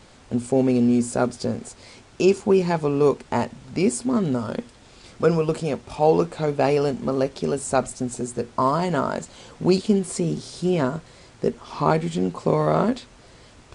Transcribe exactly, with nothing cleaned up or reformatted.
and forming a new substance. If we have a look at this one though, when we're looking at polar covalent molecular substances that ionize, we can see here that hydrogen chloride